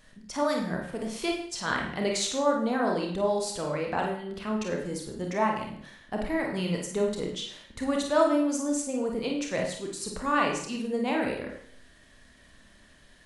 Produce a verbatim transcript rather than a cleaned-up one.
telling her for the fifth time an extraordinarily dull story about an encounter of his with the dragon, apparently in its dotage, to which Belvane was listening with an interest which surprised even the narrator.